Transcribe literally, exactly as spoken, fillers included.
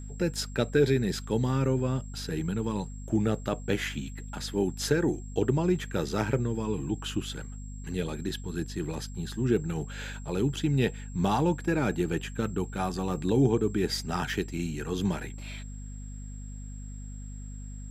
Otec Kateřiny z Komárova se jmenoval Kunata Pešík a svou dceru od malička zahrnoval luxusem. Měla k dispozici vlastní služebnou, ale upřímně málo která děvečka dokázala dlouhodobě snášet její rozmary.